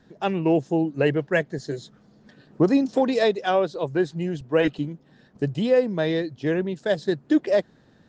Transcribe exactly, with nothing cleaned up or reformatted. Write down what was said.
unlawful labor practices. Within forty-eight hours of this news breaking, the D A Mayor, Jeremy Fassett, took action